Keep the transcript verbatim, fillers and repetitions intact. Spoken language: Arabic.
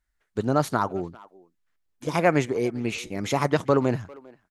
بان انا اصنع جون. دي حاجه مش بإيه مش يعني مش اي حد ياخد باله منها.